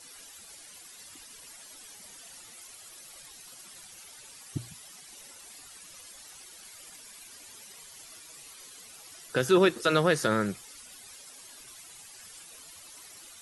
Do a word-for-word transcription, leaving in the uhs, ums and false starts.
可是会真的会省很